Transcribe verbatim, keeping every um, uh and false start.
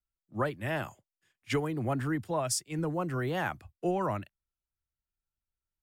right now. Join Wondery Plus in the Wondery app or on